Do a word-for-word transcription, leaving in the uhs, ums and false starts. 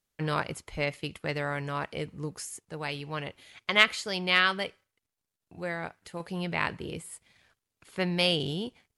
or not it's perfect, whether or not it looks the way you want it. And actually, now that we're talking about this, for me,